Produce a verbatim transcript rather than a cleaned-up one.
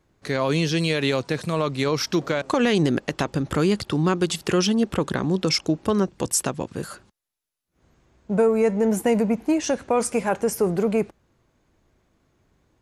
O inżynierię, o technologię, o sztukę. Kolejnym etapem projektu ma być wdrożenie programu do szkół ponadpodstawowych. Był jednym z najwybitniejszych polskich artystów drugiej